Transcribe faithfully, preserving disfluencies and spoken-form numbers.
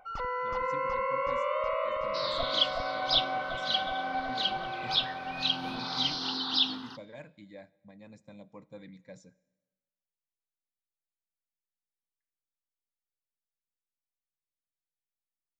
Claro, sí, porque aparte es, es tan fácil, con un clic le di pagar y ya, mañana está en la puerta de mi casa.